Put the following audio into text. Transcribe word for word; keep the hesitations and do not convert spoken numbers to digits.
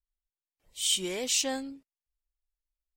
学生